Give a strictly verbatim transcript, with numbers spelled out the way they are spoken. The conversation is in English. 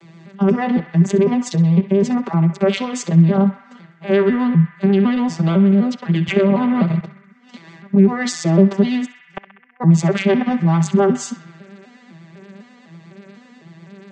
Already, and sitting next to me is our product specialist, and yeah, everyone, and you might also know me as pretty chill on Reddit. We were so pleased with our reception of last month's